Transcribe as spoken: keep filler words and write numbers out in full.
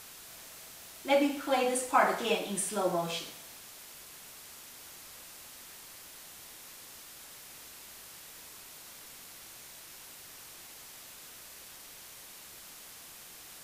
Let me play this part again in slow motion.